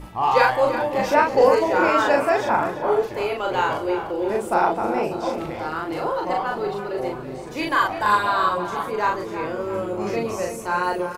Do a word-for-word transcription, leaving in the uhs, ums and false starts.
De acordo com o que, de acordo com o que a gente desejar. O tema da, do encontro. Exatamente. Tá, né? Ou até para noite, por exemplo, de Natal, de virada de ano, de aniversário.